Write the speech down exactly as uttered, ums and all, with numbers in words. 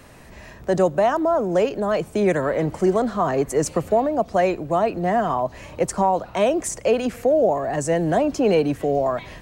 The Dobama Late Night Theater in Cleveland Heights is performing a play right now. It's called Angst eighty-four, as in nineteen eighty-four.